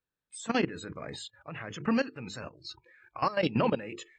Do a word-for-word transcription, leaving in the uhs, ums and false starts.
Cider's advice on how to promote themselves. I nominate